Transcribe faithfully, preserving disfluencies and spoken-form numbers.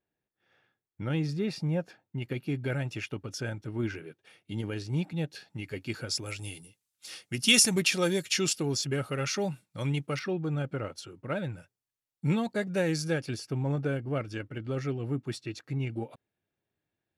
Но и здесь нет никаких гарантий, что пациент выживет, и не возникнет никаких осложнений. Ведь если бы человек чувствовал себя хорошо, он не пошел бы на операцию, правильно? Но когда издательство «Молодая гвардия» предложило выпустить книгу